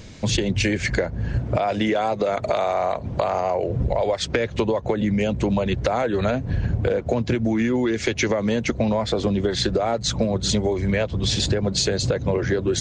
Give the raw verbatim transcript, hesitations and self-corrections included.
científica aliada a, a, ao aspecto do acolhimento humanitário, né, é, contribuiu efetivamente com nossas universidades, com o desenvolvimento do sistema de ciência e tecnologia do